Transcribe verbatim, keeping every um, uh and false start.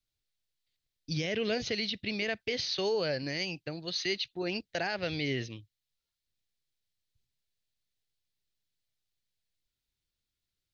E era o lance ali de primeira pessoa, né? Então você, tipo, entrava mesmo.